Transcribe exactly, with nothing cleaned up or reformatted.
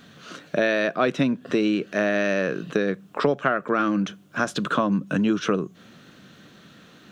Uh, I think the uh, the Croke Park ground has to become a neutral